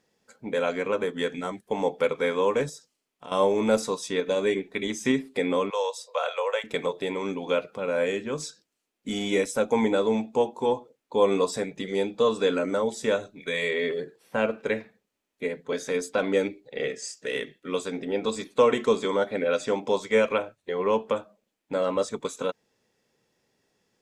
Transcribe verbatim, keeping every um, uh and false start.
de la guerra de Vietnam como perdedores a una sociedad en crisis que no los valora y que no tiene un lugar para ellos. Y está combinado un poco con los sentimientos de la náusea de Sartre, que pues es también este, los sentimientos históricos de una generación posguerra en Europa, nada más que pues